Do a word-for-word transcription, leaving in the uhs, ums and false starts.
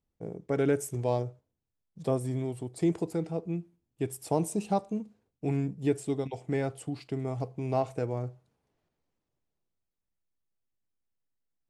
äh, bei der letzten Wahl, da sie nur so zehn Prozent hatten, jetzt zwanzig hatten und jetzt sogar noch mehr Zustimme hatten nach der Wahl.